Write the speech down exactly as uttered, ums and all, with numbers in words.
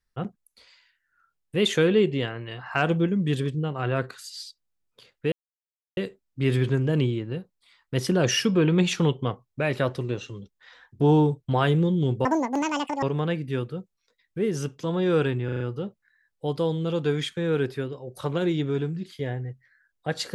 Ve şöyleydi yani her bölüm birbirinden alakasız ve birbirinden iyiydi. Mesela şu bölümü hiç unutmam. Belki hatırlıyorsundur. Bu maymun mu? Bununla, bunlarla alakalı bir ormana gidiyordu ve zıplamayı öğreniyordu. O da onlara dövüşmeyi öğretiyordu. O kadar iyi bölümdü ki yani. Açık